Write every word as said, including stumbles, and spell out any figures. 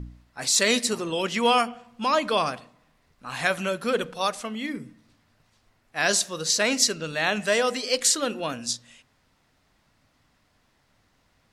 I say to the Lord, you are my God, and I have no good apart from you. As for the saints in the land, they are the excellent ones.